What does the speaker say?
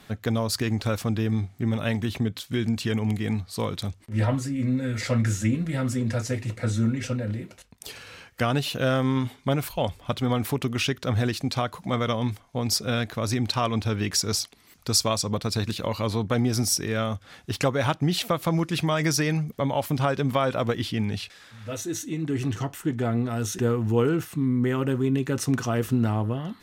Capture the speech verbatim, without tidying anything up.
Genau das Gegenteil von dem, wie man eigentlich mit wilden Tieren umgehen sollte. Wie haben Sie ihn schon gesehen? Wie haben Sie ihn tatsächlich persönlich schon erlebt? Gar nicht. Ähm, meine Frau hatte mir mal ein Foto geschickt am helllichten Tag. Guck mal, wer da um uns äh, quasi im Tal unterwegs ist. Das war es aber tatsächlich auch. Also bei mir sind es eher, ich glaube, er hat mich vermutlich mal gesehen beim Aufenthalt im Wald, aber ich ihn nicht. Was ist Ihnen durch den Kopf gegangen, als der Wolf mehr oder weniger zum Greifen nah war?